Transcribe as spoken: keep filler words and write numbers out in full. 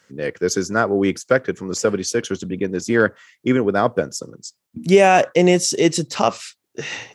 Nick. This is not what we expected from the seventy-sixers to begin this year, even without Ben Simmons. Yeah, and it's it's a tough